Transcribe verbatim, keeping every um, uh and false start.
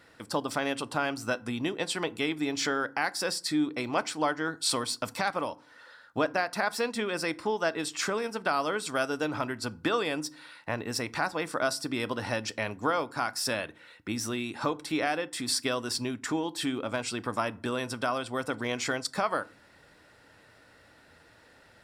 They've told the Financial Times that the new instrument gave the insurer access to a much larger source of capital. What that taps into is a pool that is trillions of dollars rather than hundreds of billions, and is a pathway for us to be able to hedge and grow, Cox said. Beasley hoped, he added, to scale this new tool to eventually provide billions of dollars worth of reinsurance cover.